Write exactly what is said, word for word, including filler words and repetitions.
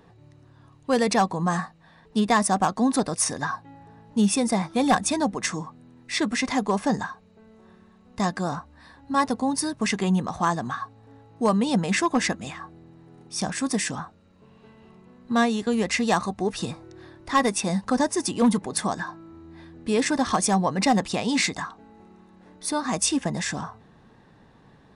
为了照顾妈，你大嫂把工作都辞了，你现在连两千都不出，是不是太过分了？大哥，妈的工资不是给你们花了吗？我们也没说过什么呀。小叔子说，妈一个月吃药和补品，她的钱够她自己用就不错了，别说的好像我们占了便宜似的。孙海气愤地说，